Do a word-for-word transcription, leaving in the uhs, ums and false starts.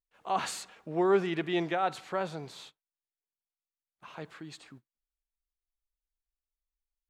us worthy to be in God's presence. The high priest who